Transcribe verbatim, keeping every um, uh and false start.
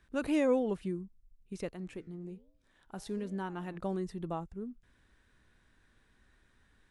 "Look here, all of you," he said entreatingly, as soon as Nana had gone into the bathroom.